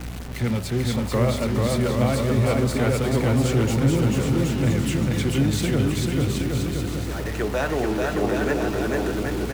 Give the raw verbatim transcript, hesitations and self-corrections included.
kender til, som gør, at gør, at nej, det her, det skal altså ikke undersøges med hensyn til sikkerhed. Der kan jo være nogle elementer,